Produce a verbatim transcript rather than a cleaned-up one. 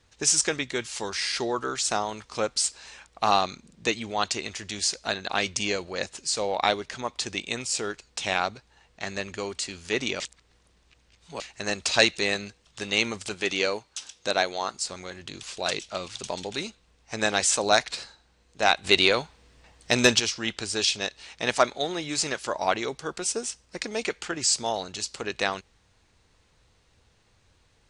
This is going to be good for shorter sound clips um, that you want to introduce an idea with. So I would come up to the Insert tab and then go to Video and then type in the name of the video that I want. So I'm going to do Flight of the Bumblebee, and then I select that video and then just reposition it. And if I'm only using it for audio purposes, I can make it pretty small and just put it down